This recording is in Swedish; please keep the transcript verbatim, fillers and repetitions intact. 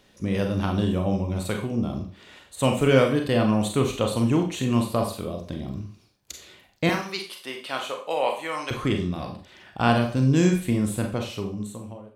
med den här nya omorganisationen, som för övrigt är en av de största som gjorts inom statsförvaltningen. En viktig, kanske avgörande skillnad är att det nu finns en person som har